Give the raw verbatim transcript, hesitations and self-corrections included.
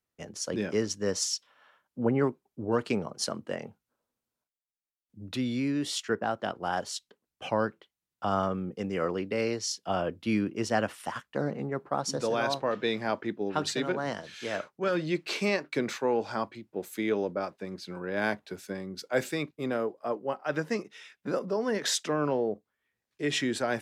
It's like, Yeah. is this when you're working on something do you strip out that last part, um, in the early days? Uh, do you is that a factor in your process The at last all? part being how people How it's receive gonna it? land, yeah. Well, you can't control how people feel about things and react to things. I think, you know, uh, one uh, the thing the the only external issues I